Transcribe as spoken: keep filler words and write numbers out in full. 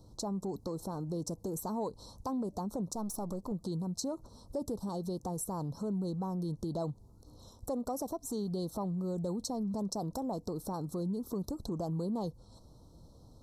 trăm vụ tội phạm về trật tự xã hội, tăng mười tám phần trăm so với cùng kỳ năm trước, gây thiệt hại về tài sản hơn mười ba nghìn tỷ đồng. Cần có giải pháp gì để phòng ngừa, đấu tranh, ngăn chặn các loại tội phạm với những phương thức thủ đoạn mới này?